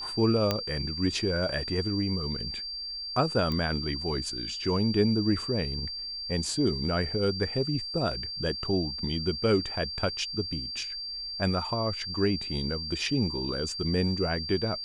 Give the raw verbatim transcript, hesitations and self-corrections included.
fuller and richer at every moment. Other manly voices joined in the refrain, and soon I heard the heavy thud that told me the boat had touched the beach, and the harsh grating of the shingle as the men dragged it up.